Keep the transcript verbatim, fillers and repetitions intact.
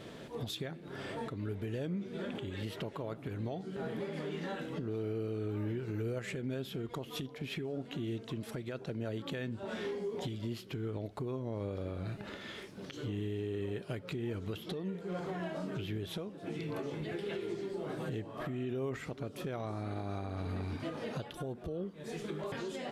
anciens, comme le Belém, qui existe encore actuellement, le, le H M S Constitution, qui est une frégate américaine qui existe encore, euh, qui est hackée à Boston, aux U S A. Et puis là, je suis en train de faire un, un trois ponts.